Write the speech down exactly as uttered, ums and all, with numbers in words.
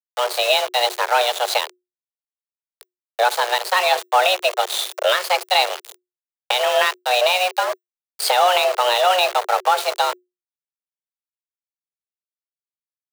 consiguiente desarrollo social. Los adversarios políticos más extremos, en un acto inédito, se unen con el único propósito